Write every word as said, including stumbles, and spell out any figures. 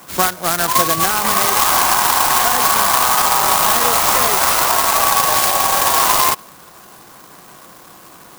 front runner for the nomination of United States.